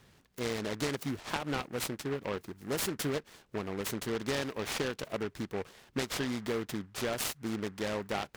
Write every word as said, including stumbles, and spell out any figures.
And again, if you have not listened to it, or if you've listened to it, want to listen to it again, or share it to other people, make sure you go to just the miguel dot